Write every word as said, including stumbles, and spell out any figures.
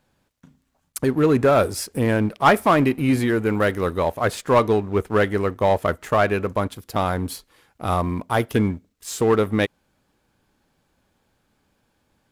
It really does. And I find it easier than regular golf. I struggled with regular golf. I've tried it a bunch of times. Um, I can sort of make